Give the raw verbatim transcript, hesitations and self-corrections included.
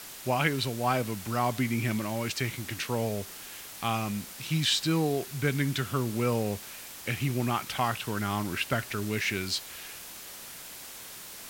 while he was alive of browbeating him and always taking control, um, he's still bending to her will, and he will not talk to her now and respect her wishes.